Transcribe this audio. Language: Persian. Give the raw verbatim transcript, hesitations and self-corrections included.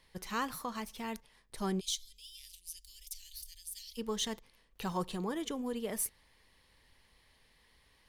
تلخ خواهد کرد تا نشانه‌ای از روزگار تلختر از زهری باشد که حاکمان جمهوری اسلامی